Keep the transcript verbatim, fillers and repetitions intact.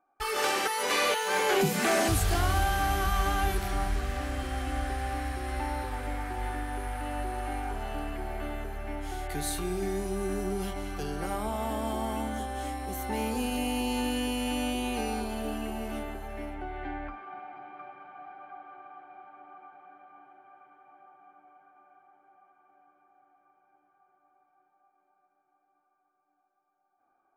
Cause you belong with me.